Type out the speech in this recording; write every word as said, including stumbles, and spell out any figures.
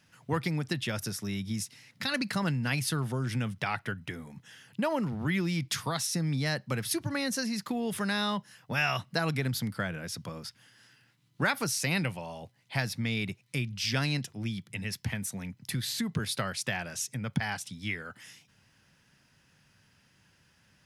Working with the Justice League, he's kind of become a nicer version of Doctor Doom. No one really trusts him yet, but if Superman says he's cool for now, well, that'll get him some credit, I suppose. Rafa Sandoval has made a giant leap in his penciling to superstar status in the past year.